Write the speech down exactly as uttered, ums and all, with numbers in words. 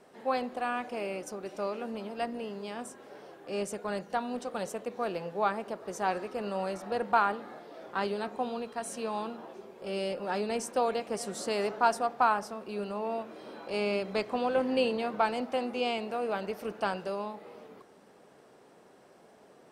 Encuentra que sobre todo los niños y las niñas eh, se conectan mucho con ese tipo de lenguaje, que a pesar de que no es verbal, hay una comunicación, eh, hay una historia que sucede paso a paso y uno eh, ve cómo los niños van entendiendo y van disfrutando